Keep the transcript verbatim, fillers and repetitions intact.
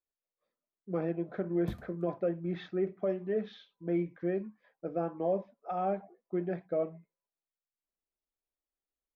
Mae hyn yn cynnwys cyfnodau mislif poenus, meigryn, y ddanodd, a gwynegon.